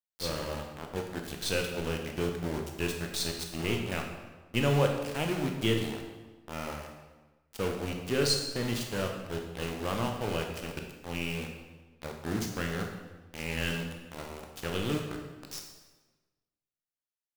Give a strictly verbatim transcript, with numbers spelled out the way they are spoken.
Uh, I hope you're successful as you go towards District sixty-eight. Now, you know what? How did we get here? Uh, so we just finished up with a runoff election between uh, Bruce Springer and uh, Shelley Luker.